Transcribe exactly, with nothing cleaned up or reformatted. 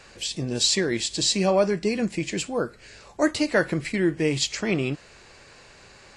in this series to see how other datum features work, or take our computer-based training